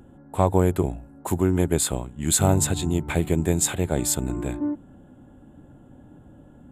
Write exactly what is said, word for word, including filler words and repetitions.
과거에도 구글맵에서 유사한 사진이 발견된 사례가 있었는데